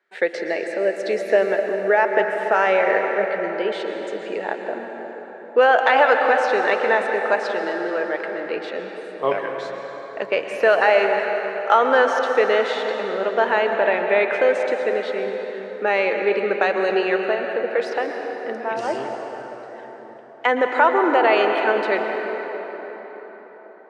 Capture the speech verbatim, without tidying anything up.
for tonight, so let's do some rapid-fire recommendations if you have them. Well, I have a question. I can ask a question in lieu of recommendations. Okay. Okay, so I've almost finished, I'm a little behind, but I'm very close to finishing my Reading the Bible in a Year plan for the first time in my life. And the problem that I encountered